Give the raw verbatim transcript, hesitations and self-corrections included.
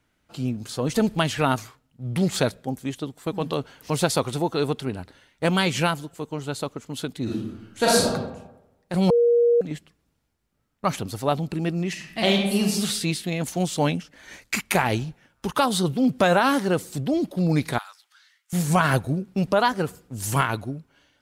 que inversão. Isto é muito mais grave, de um certo ponto de vista, do que foi com, com José Sócrates. Eu vou, eu vou terminar. É mais grave do que foi com José Sócrates no sentido. José Sócrates era um ministro. Nós estamos a falar de um primeiro-ministro é em exercício e em funções que cai por causa de um parágrafo, de um comunicado vago, um parágrafo vago,